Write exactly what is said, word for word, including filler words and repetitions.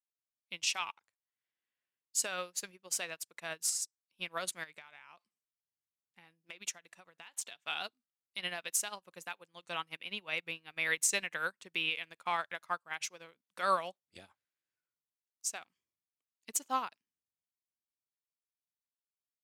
in shock. So some people say that's because he and Rosemary got out and maybe tried to cover that stuff up in and of itself, because that wouldn't look good on him anyway, being a married senator, to be in the car in a car crash with a girl. Yeah. So, it's a thought.